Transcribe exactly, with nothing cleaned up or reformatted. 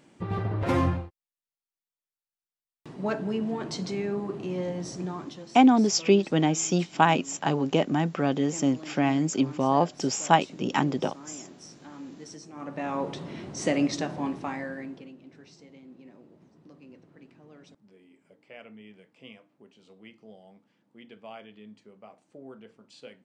What we want to do is not just... And on the street, when I see fights, I will get my brothers and friends involved to side the underdogs. Um, this is not about setting stuff on fire and getting interested in, you know, looking at the pretty colors. The academy, the camp, which is a week long, we divided into about four different segments.